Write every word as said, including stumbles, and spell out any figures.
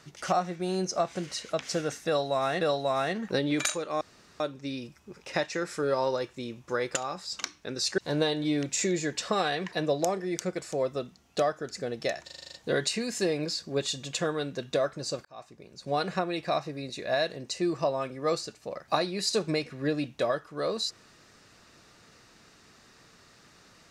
coffee beans up and up to the fill line. Fill line. Then you put on the catcher for all like the break-offs and the screw. And then you choose your time, and the longer you cook it for, the darker it's going to get. There are two things which determine the darkness of coffee beans. One, how many coffee beans you add, and two, how long you roast it for. I used to make really dark roasts.